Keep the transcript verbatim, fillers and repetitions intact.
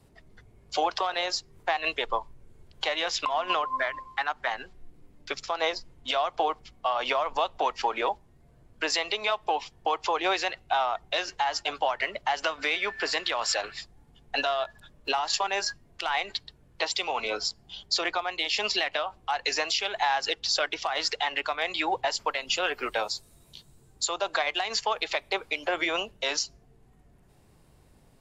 Fourth one is pen and paper. Carry a small notepad and a pen. Fifth one is your port, uh, your work portfolio. Presenting your por portfolio is an uh, is as important as the way you present yourself. And the last one is client testimonials. So recommendations letter are essential as it certifies and recommend you as potential recruiters. So the guidelines for effective interviewing is